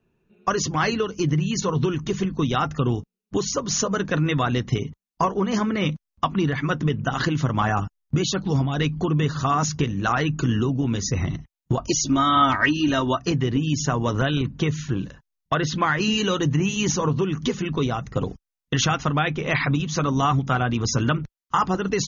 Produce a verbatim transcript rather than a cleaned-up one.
और इस्माइल और इदरीस और दुल्किफ्ल को याद करो, वो सब सब्र करने वाले थे और उन्हें हमने अपनी रहमत में दाखिल फरमाया। बेशक वो हमारे कुर्बे खास के लायक लोगों में से हैं। व इस्माइल व इदरीस व दुल्किफ्ल, और इस्माइल और इदरीस और दुल्किफ्ल को याद करो। इरशाद फरमाया कि ए हबीब सल्लल्लाहु तआला अलैहि वसल्लम, आप हजरत